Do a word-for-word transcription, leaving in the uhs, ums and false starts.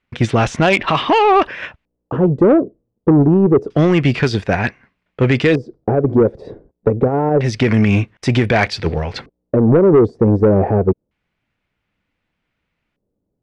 Yankees last night. Haha! I don't believe it's only because of that, but because I have a gift that God has given me to give back to the world. And one of those things that I have